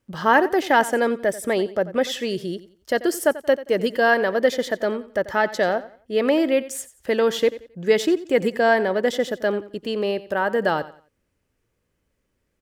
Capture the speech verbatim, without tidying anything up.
भारतशासनं तस्मै पद्मश्रीः, चतुःसप्तत्यधिक नवदशशतं तथा च एमेरिट्स् फेलोशिप् द्व्यशीत्यधिक नवदशशतं इतीमे प्राददात्।